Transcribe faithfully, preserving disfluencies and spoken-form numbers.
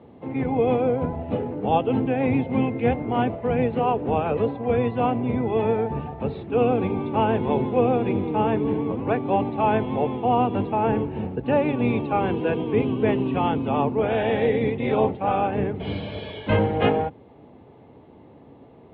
Modern days will get my praise, our wireless ways are newer. A sterling time, a whirling time, a record time for father time. The Daily Times and Big Ben chimes are radio time.